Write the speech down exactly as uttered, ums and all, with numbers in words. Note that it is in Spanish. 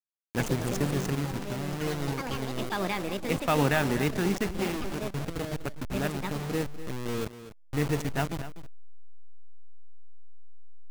La sensación de ser invitado es favorable. De hecho, es favorable. De hecho, dice que en particular nosotros eh, necesitamos